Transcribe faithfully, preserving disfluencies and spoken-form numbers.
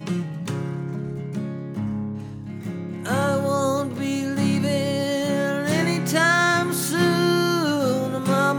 I won't be leaving anytime soon. My